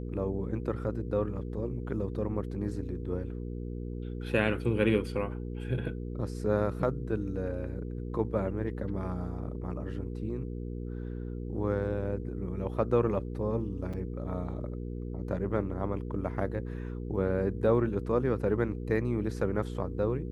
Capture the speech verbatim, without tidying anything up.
لو انتر خدت دوري الابطال ممكن لو تارو مارتينيز اللي يدوها له. مش عارف، بتكون غريبة بصراحة. بس خد ال- الكوبا امريكا مع مع الارجنتين، ولو خد دوري الابطال هيبقى تقريبا عمل كل حاجة. والدوري الايطالي هو تقريبا التاني ولسه بينافسوا على الدوري.